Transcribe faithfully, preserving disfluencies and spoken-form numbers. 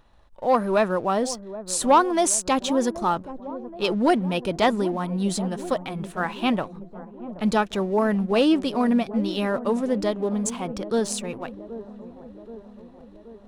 or whoever it was, swung this statue as a club. It would make a deadly one using the foot end for a handle. And Doctor Warren waved the ornament in the air over the dead woman's head to illustrate what